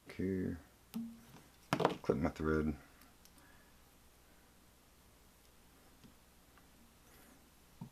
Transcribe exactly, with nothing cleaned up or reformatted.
Okay, clip my thread.